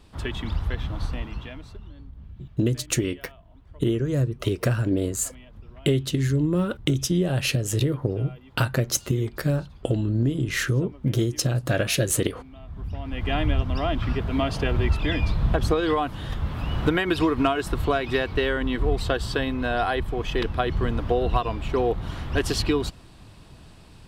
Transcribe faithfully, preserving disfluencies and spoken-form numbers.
Teaching professional Sandy Jamison and Nettrick rero yabiteka hameza ekijuma ekiyashazireho akakiteka omumisho g'ekyatarashazireho. Their game out on the range and get the most out of the experience. Absolutely, Ryan. The members would have noticed the flags out there, and you've also seen the A four sheet of paper in the ball hut, I'm sure. It's a skills